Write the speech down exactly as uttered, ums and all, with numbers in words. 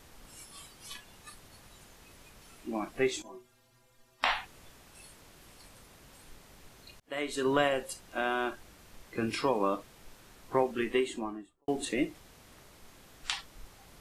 Like this one. There's a L E D uh, controller. Probably this one is faulty.